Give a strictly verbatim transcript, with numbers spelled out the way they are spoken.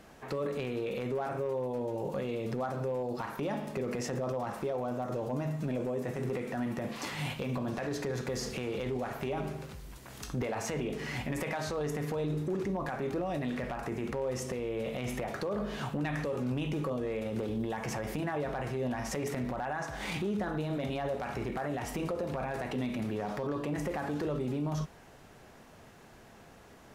Doctor eh, Eduardo, eh, Eduardo García, creo que es Eduardo García o Eduardo Gómez, me lo podéis decir directamente en comentarios, creo que es eh, Edu García, de la serie. En este caso, este fue el último capítulo en el que participó este, este actor, un actor mítico de, de La que se avecina, había aparecido en las seis temporadas y también venía de participar en las cinco temporadas de Aquí no hay quien viva, por lo que en este capítulo vivimos